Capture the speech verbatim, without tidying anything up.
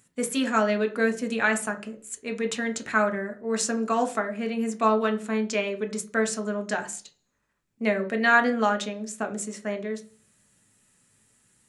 The sea hollow would grow through the eye sockets, it would turn to powder, or some golfer hitting his ball one fine day would disperse a little dust. No, but not in lodgings, thought Missus Flanders.